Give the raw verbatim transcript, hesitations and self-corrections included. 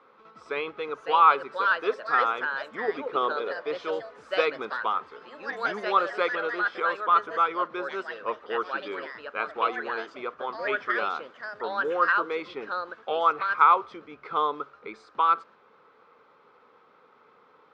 Same thing applies, Same thing applies except, this, except time, this time you will become an official segment sponsor. If you, you want a segment of this show sponsored by your business? Of course you do. That's why you want to be up on Patreon. For more information on how to become a sponsor.